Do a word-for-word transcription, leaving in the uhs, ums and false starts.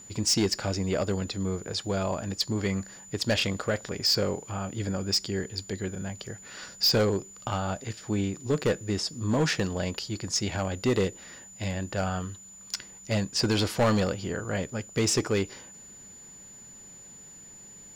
you can see it's causing the other one to move as well, and it's moving, it's meshing correctly, so uh, even though this gear is bigger than that gear. So uh, if we look at this motion link, you can see how I did it, and um, and so there's a formula here, right? Like basically